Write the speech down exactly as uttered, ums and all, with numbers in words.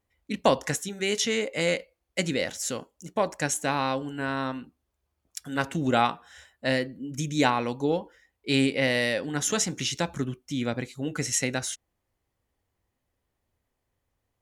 Il podcast invece è, è diverso. Il podcast ha una natura eh, di dialogo e eh, una sua semplicità produttiva, perché comunque se sei da